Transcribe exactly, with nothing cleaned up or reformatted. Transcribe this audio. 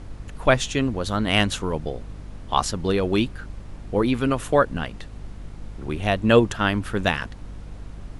question was unanswerable, possibly a week or even a fortnight. We had no time for that.